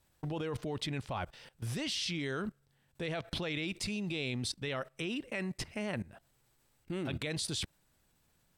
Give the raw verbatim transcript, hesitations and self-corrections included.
Bowl, they were fourteen and five. This year, they have played eighteen games. They are eight and ten hmm. against the spread.